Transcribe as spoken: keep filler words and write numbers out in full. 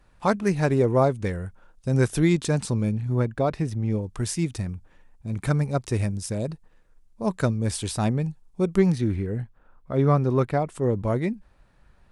Hardly had he arrived there than the three gentlemen who had got his mule perceived him, and coming up to him said, "Welcome, Mister Simon. What brings you here? Are you on the lookout for a bargain?"